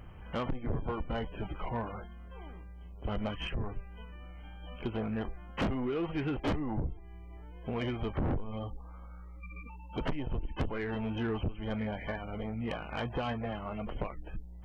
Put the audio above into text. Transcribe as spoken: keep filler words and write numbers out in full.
I don't think it reverted back to the car, but I'm not sure. Because I never poo. It looks like it says poo. Only because the uh, the P is supposed to be player and the zero is supposed to be something I have. I mean, yeah, I die now and I'm fucked.